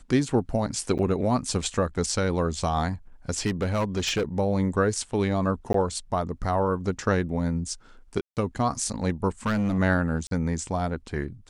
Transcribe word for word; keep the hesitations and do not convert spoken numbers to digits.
These were points that would at once have struck a sailor's eye, as he beheld the ship bowling gracefully on her course by the power of the trade winds that so constantly befriend the mariners in these latitudes.